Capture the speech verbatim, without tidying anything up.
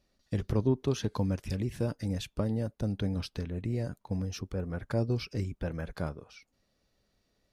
El producto se comercializa en España tanto en hostelería como en supermercados e hipermercados.